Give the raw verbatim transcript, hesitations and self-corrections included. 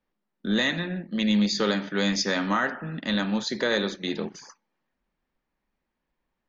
Lennon minimizó la influencia de Martin en la música de los Beatles.